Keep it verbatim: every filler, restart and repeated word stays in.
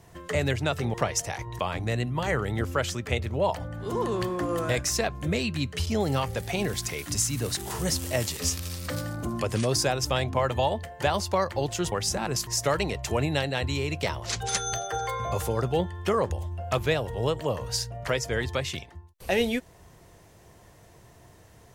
And there's nothing more price tag buying than admiring your freshly painted wall. Ooh. Except maybe peeling off the painter's tape to see those crisp edges. But the most satisfying part of all? Valspar Ultras or Satis starting at twenty-nine ninety-eight a gallon. Affordable, durable, available at Lowe's. Price varies by Shein. I mean, you...